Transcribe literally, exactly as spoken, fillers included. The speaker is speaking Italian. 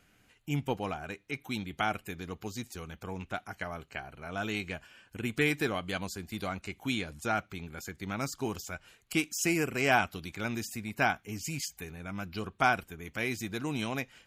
impopolare e quindi parte dell'opposizione pronta a cavalcarla. La Lega ripete, lo abbiamo sentito anche qui a Zapping la settimana scorsa, che se il reato di clandestinità esiste nella maggior parte dei paesi dell'Unione